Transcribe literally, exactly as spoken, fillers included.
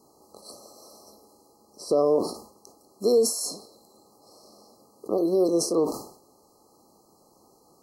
So this right here, this little